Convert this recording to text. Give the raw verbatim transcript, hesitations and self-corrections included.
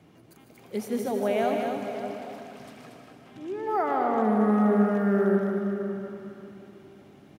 Is this a whale?